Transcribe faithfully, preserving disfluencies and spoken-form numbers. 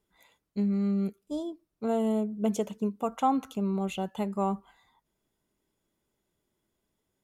Ym, i, y, będzie takim początkiem może tego